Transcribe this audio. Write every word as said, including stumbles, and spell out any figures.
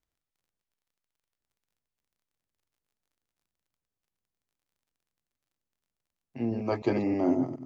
لكن